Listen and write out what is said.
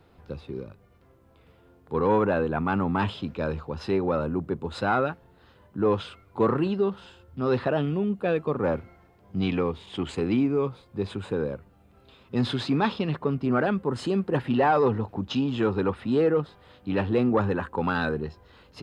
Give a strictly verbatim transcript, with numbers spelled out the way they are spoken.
esta ciudad. Por obra de la mano mágica de José Guadalupe Posada, los corridos no dejarán nunca de correr, ni los sucedidos de suceder. En sus imágenes continuarán por siempre afilados los cuchillos de los fieros y las lenguas de las comadres.